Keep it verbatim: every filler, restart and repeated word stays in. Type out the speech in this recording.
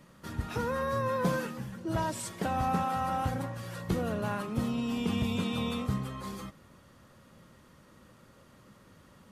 Laskar Pelangi.